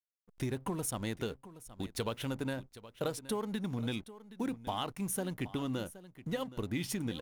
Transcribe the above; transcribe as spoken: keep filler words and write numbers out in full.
തിരക്കുള്ള സമയത്ത് ഉച്ചഭക്ഷണത്തിന് റെസ്റ്റോറന്റിന് മുന്നിൽ ഒരു പാർക്കിംഗ് സ്ഥലം കിട്ടുമെന്ന് ഞാൻ പ്രതീക്ഷിച്ചിരുന്നില്ല.